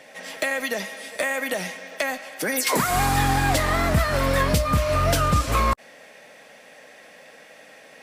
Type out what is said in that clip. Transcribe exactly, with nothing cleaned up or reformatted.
Every day, every day, every day.